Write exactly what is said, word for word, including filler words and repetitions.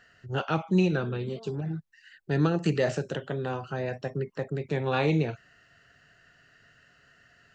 nge-up nih namanya, cuman memang tidak seterkenal kayak teknik-teknik yang lain ya.